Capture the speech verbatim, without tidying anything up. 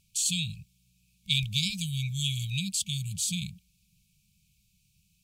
sown, and gathering where you have not scattered seed.